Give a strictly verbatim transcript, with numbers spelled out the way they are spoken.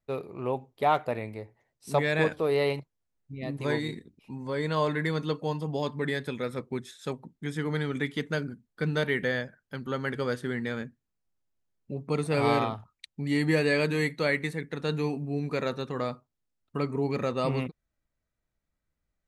तो लोग क्या करेंगे? यार सबको तो ये नहीं आती वही होगी। वही ना, ऑलरेडी मतलब कौन सा बहुत बढ़िया चल रहा है सब कुछ, सब किसी को भी नहीं मिल रही, कि इतना गंदा रेट है एम्प्लॉयमेंट का वैसे भी इंडिया में। ऊपर से अगर हाँ। ये भी आ जाएगा, जो एक तो आईटी सेक्टर था जो बूम कर रहा था, थोड़ा थोड़ा ग्रो कर रहा था, अब हम्म।